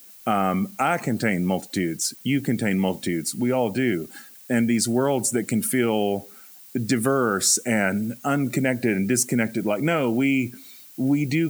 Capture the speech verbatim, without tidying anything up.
Um, I contain multitudes. You contain multitudes. We all do. And these worlds that can feel diverse and unconnected and disconnected, like, no, we we do